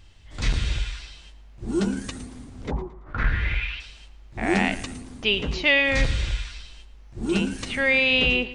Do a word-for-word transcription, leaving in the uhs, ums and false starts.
Alright, D two, D three,